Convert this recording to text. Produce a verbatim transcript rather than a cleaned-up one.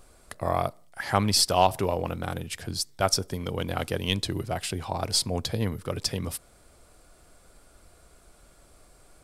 all right, how many staff do I want to manage? Because that's a thing that we're now getting into. We've actually hired a small team. We've got a team of